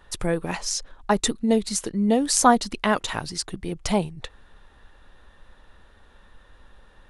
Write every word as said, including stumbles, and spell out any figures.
progress, I took notice that no sight of the outhouses could be obtained.